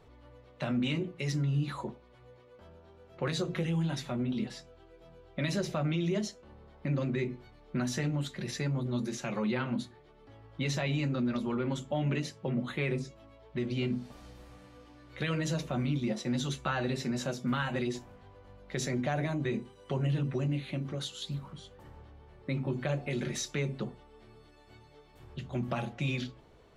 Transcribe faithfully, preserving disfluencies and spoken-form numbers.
también es mi hijo. Por eso creo en las familias, en esas familias en donde nacemos, crecemos, nos desarrollamos, y es ahí en donde nos volvemos hombres o mujeres de bien. Creo en esas familias, en esos padres, en esas madres que se encargan de poner el buen ejemplo a sus hijos, de inculcar el respeto, el compartir,